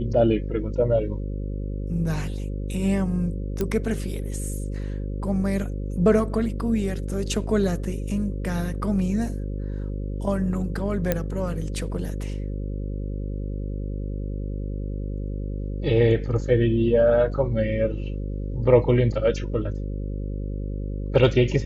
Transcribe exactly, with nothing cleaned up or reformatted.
Dale, pregúntame algo. Dale. Eh, ¿tú qué prefieres? ¿Comer brócoli cubierto de chocolate en cada comida o nunca volver a probar el chocolate? Eh, preferiría comer brócoli untado de chocolate. Pero tiene que